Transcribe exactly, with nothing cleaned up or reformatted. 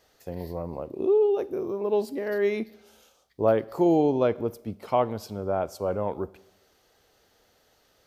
things where I'm like, ooh, like this is a little scary. Like, cool, like let's be cognizant of that so I don't repeat